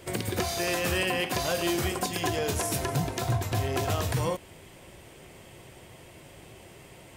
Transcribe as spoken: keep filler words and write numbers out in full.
तेरे घर विच यसु मेरा